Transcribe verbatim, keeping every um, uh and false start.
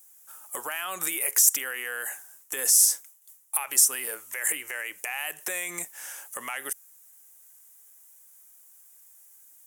Around the exterior, this obviously a very, very bad thing for Microsoft.